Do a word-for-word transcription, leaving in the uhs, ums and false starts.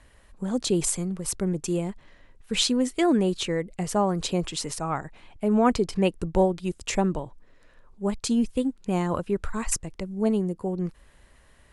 "Well, Jason," whispered Medea, for she was ill-natured, as all enchantresses are, and wanted to make the bold youth tremble. "What do you think now of your prospect of winning the golden